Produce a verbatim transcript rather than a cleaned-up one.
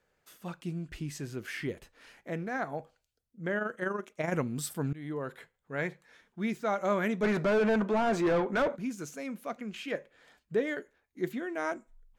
Fucking pieces of shit. And now, Mayor Eric Adams from New York, right? We thought, oh, anybody's better than de Blasio. Nope, he's the same fucking shit. They're, if you're not